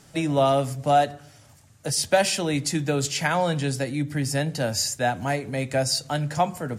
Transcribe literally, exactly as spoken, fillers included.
love, but especially to those challenges that you present us that might make us uncomfortable.